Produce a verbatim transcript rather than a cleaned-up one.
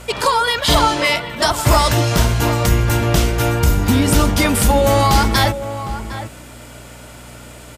They call him Hermit the Frog. He's looking for a